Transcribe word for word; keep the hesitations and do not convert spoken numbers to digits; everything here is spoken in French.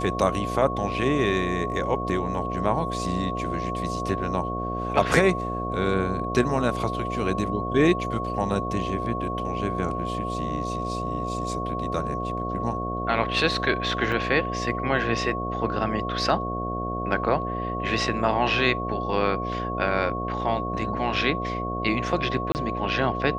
fais Tarifa, Tanger et, et hop, t'es au nord du Maroc si tu veux juste visiter le nord. Après, euh, tellement l'infrastructure est développée, tu peux prendre un T G V de Tanger vers le sud si, si, si, si ça te dit d'aller un petit peu plus loin. Alors tu sais ce que, ce que je vais faire, c'est que moi je vais essayer de programmer tout ça, d'accord? Je vais essayer de m'arranger pour euh, euh, prendre des congés, et une fois que je dépose mes congés, en fait,